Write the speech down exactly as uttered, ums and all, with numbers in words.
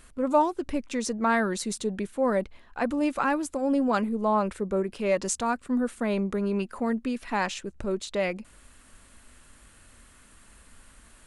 But of all the picture's admirers who stood before it, I believe I was the only one who longed for Boadicea to stalk from her frame, bringing me corned beef hash with poached egg.